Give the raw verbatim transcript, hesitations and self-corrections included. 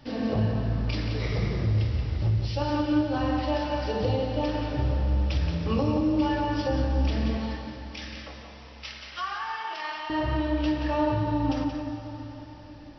Sunlight turns the daytime, moonlight turns the night. I am in the cold.